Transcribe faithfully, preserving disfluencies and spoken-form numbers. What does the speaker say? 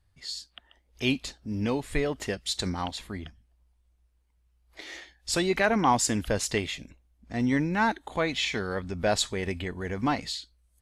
Eight no-fail tips to mouse freedom. So you got a mouse infestation, and you're not quite sure of the best way to get rid of mice.